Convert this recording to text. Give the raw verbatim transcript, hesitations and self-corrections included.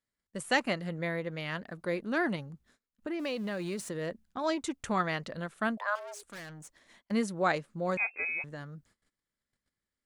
The second had married a man of great learning, but he made no use of it, only to torment and affront his friends and his wife more than them.